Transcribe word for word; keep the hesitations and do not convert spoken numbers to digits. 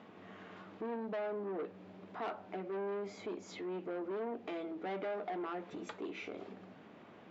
Wimborne Road, Park Avenue Suites River Wing and Braddell M R T Station.